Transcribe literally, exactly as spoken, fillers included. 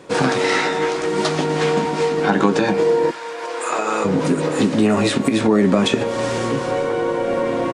How'd it go with Dad? Uh, you know, he's, he's worried about you.